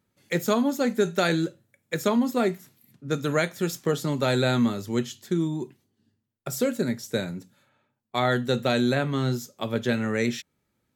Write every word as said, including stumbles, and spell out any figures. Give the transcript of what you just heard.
It's almost like the dile- It's almost like the director's personal dilemmas, which to a certain extent are the dilemmas of a generation.